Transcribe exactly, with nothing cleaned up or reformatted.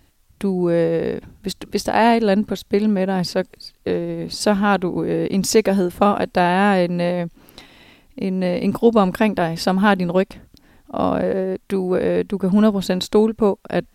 Du, øh, hvis, du, hvis der er et eller andet på spil med dig, så, øh, så har du øh, en sikkerhed for, at der er en, øh, en, øh, en gruppe omkring dig, som har din ryg. Og øh, du, øh, du kan hundrede procent stole på, at